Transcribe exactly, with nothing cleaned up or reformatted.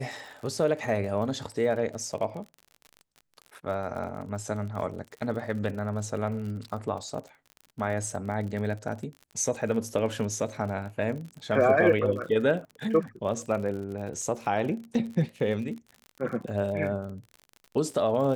بص اقول لك حاجه، هو انا شخصيه رايقه الصراحه. فمثلا هقول لك انا بحب ان انا مثلا اطلع على السطح معايا السماعه الجميله بتاعتي. السطح ده ما تستغربش من السطح، انا فاهم عشان انا في عارف قريه انا وكده. شفت. واصلا ال- السطح عالي فاهمني. آه، وسط اراضي